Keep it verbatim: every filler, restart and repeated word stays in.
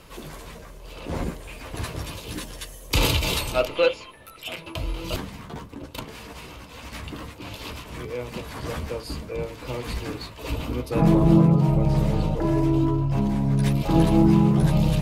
Satu plus. Er hat gesagt, dass er Charakter ist. Mit seinem Namen.